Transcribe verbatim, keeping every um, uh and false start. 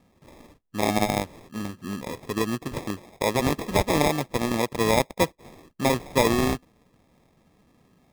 Não, não, não, seria muito difícil. Obviamente que dá pra não, mas também em outras épocas, mas daí